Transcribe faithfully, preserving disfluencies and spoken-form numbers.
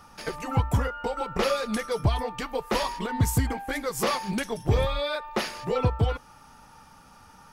If you a Crip or a Blood, nigga, I don't give a fuck. Let me see them fingers up, nigga, what? Roll up on